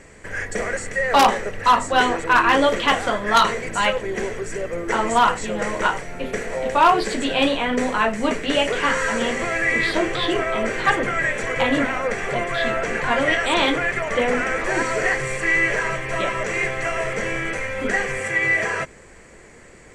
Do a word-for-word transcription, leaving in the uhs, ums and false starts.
Oh, oh well, I, I love cats a lot, like, a lot, you know. Uh, if, if I was to be any animal, I would be a cat. I mean, they're so cute and cuddly. And, you know, they're cute and cuddly, and they're cool.